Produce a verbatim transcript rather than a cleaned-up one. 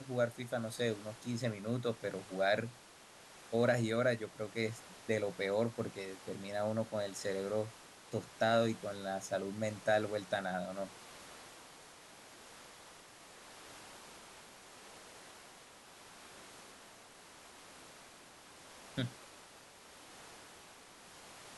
jugar FIFA, no sé, unos quince minutos, pero jugar horas y horas yo creo que es de lo peor porque termina uno con el cerebro tostado y con la salud mental vuelta a nada, ¿no?